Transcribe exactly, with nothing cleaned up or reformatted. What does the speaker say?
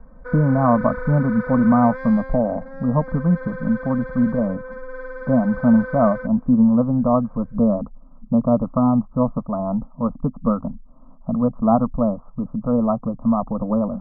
Being now about three hundred forty miles from the pole, we hope to reach it in forty-three days. Then, turning south and feeding living dogs with dead, make either Franz Josef Land or Spitzbergen, at which latter place we should very likely come up with a whaler.